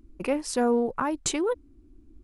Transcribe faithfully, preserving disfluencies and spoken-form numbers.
So I too